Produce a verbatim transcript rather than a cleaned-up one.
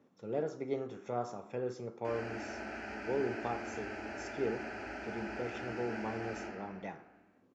So let us begin to trust our fellow Singaporeans will impart said skill to the impressionable miners around them.